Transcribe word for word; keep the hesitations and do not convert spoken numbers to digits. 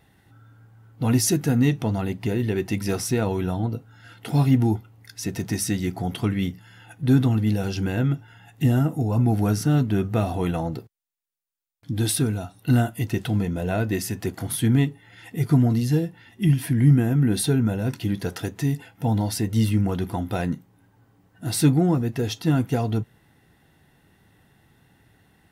Dans les sept années pendant lesquelles il avait exercé à Hoyland, trois ribauds s'étaient essayés contre lui, deux dans le village même et un au hameau voisin de Bas Hoyland. De ceux-là, l'un était tombé malade et s'était consumé, et comme on disait, il fut lui-même le seul malade qu'il eut à traiter pendant ses dix-huit mois de campagne. Un second avait acheté un quart de